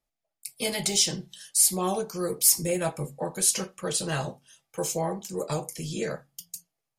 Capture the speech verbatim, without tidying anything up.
In addition, smaller groups made up of orchestra personnel performed throughout the year.